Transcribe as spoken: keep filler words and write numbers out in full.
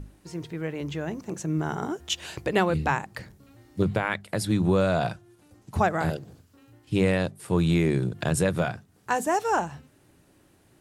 We seem to be really enjoying. Thanks so much. But now we're yeah. back. We're back as we were. Quite right. Uh, here for you, as ever. As ever.